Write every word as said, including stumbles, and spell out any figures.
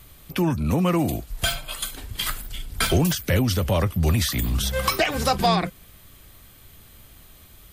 Títol número u. Uns peus de porc boníssims. Peus de porc!